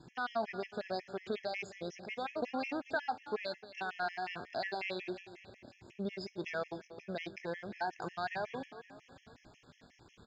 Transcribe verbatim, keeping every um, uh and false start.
now with for two days is because we do stuff with uh, L A music video maker at Amado.